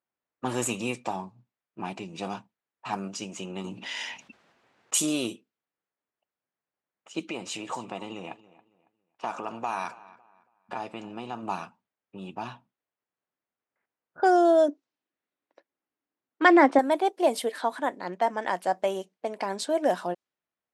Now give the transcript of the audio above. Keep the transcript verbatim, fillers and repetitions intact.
มันคือสิ่งที่ตองหมายถึงใช่เปล่า? ทำสิ่งสิ่งหนึ่ง ที่ ที่เปลี่ยนชีวิตคนไปได้เลยอะ จากลำบากกลายเป็นไม่ลำบาก มีเปล่า? คือ มันอาจจะไม่ได้เปลี่ยนชีวิตเขาขนาดนั้น แต่มันอาจจะไปเป็นการช่วยเหลือเขา